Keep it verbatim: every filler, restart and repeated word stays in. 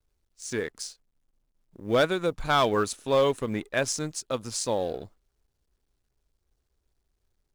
six. Whether the powers flow from the essence of the soul.